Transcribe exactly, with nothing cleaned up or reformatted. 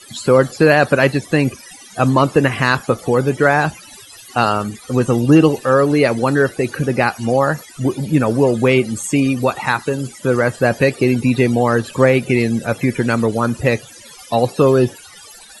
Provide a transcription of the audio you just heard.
swords to that, but I just think a month and a half before the draft um, it was a little early. I wonder if they could have got more. W- you know, we'll wait and see what happens to the rest of that pick. Getting D J Moore is great. Getting a future number one pick also is